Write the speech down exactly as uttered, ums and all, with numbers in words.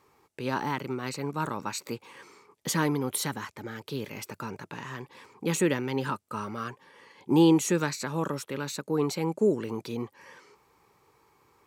Pia äärimmäisen varovasti sai minut sävähtämään kiireestä kantapäähän ja sydämeni hakkaamaan, niin syvässä horrostilassa kuin sen kuulinkin.